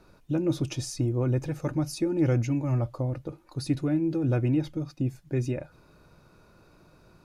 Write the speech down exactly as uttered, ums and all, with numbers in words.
L'anno successivo le tre formazioni raggiungono l'accordo, costituendo l'Avenir Sportif Béziers.